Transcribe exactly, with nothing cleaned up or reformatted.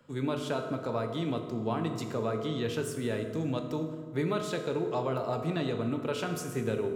ವಿಮರ್ಶಾತ್ಮಕವಾಗಿ ಮತ್ತು ವಾಣಿಜ್ಯಿಕವಾಗಿ ಯಶಸ್ವಿಯಾಯಿತು ಮತ್ತು ವಿಮರ್ಶಕರು ಅವಳ ಅಭಿನಯವನ್ನು ಪ್ರಶಂಸಿಸಿದರು.